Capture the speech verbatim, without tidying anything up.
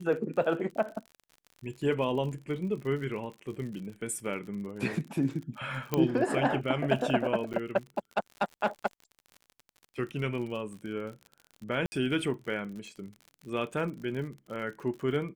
de kurtardık. Mickey'e bağlandıklarında böyle bir rahatladım, bir nefes verdim böyle. Oğlum sanki ben Mickey'i bağlıyorum. Çok inanılmazdı ya. Ben şeyi de çok beğenmiştim. Zaten benim e, Cooper'ın